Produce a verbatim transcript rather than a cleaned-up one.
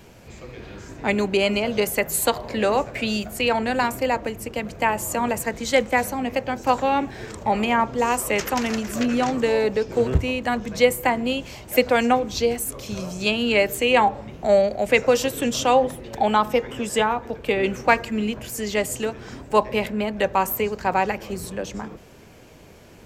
un O B N L de cette sorte-là. Puis, tu sais, on a lancé la politique habitation, la stratégie d'habitation, on a fait un forum, on met en place, tu sais, on a mis dix millions de, de côté dans le budget cette année. C'est un autre geste qui vient, tu sais, on on ne fait pas juste une chose, on en fait plusieurs pour qu'une fois accumulés, tous ces gestes-là vont permettre de passer au travers de la crise du logement.